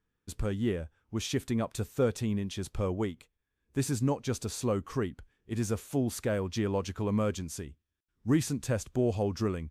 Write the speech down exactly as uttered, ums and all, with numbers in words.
per year was shifting up to thirteen inches per week. This is not just a slow creep, it is a full-scale geological emergency. Recent test borehole drilling